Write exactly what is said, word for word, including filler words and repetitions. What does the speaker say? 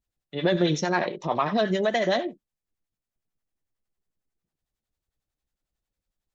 thì bên mình sẽ lại thoải mái hơn những vấn đề đấy.